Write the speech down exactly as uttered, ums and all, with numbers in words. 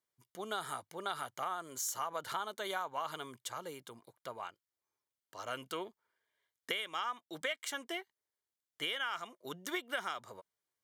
पुनः पुनः तान् सावधानतया वाहनं चालयितुम् उक्तवान्, परन्तु ते माम् उपेक्षन्ते, तेनाहम् उद्विग्नः अभवम्।